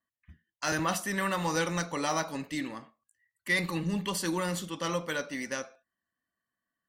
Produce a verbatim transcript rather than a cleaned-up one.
Además tiene una moderna colada continua, que en conjunto aseguran su total operatividad.